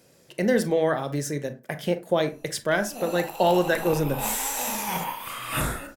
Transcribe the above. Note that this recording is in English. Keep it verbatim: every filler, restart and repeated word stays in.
And there's more, obviously, that I can't quite express, but like all of that goes into